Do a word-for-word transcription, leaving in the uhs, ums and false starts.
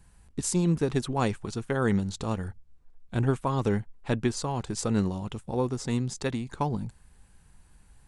It seemed that his wife was a ferryman's daughter, and her father had besought his son-in-law to follow the same steady calling.